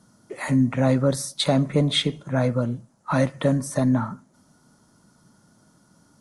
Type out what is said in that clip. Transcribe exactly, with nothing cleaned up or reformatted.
and Drivers' Championship rival Ayrton Senna.